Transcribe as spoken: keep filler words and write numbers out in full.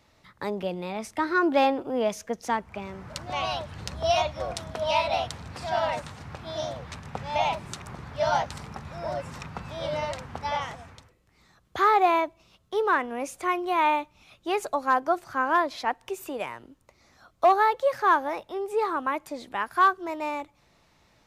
Ang generes ka hambren, uyes kutsakem. Mek, yegu, yerek, shors, hin, ves, yot, us, iner, das. Parev, imanus tanye, yes oragov charal shat kisirem. Oragi chara inzi hamar tishbra chag mener.